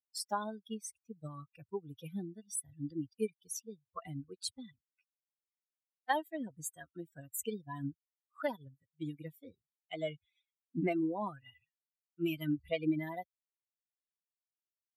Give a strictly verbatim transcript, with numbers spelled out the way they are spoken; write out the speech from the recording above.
nostalgisk tillbaka på olika händelser under mitt yrkesliv på Enwich Bank. Därför har jag bestämt mig för att skriva en självbiografi, eller memoarer, med den preliminära